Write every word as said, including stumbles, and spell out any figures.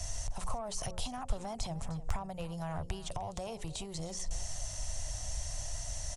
Of course, I cannot prevent him from promenading on our beach all day if he chooses.